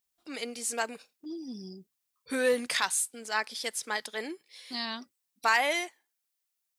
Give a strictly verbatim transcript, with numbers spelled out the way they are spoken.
in diesem Mhm. Höhlenkasten, sage ich jetzt mal, drin, Ja. weil